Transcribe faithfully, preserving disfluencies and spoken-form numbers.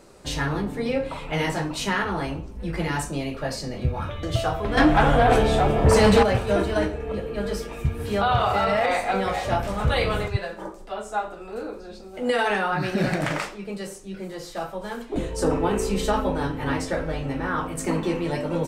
channeling for you, and as I'm channeling, you can ask me any question that you want. And shuffle them. I don't know how to shuffle. So you'll do like you'll do like you'll, you'll just feel oh, like this, okay, and okay. you'll shuffle them. I thought you wanted me to bust out the moves or something. No, no. I mean, you, you can just you can just shuffle them. So once you shuffle them, and I start laying them out, it's going to give me like a little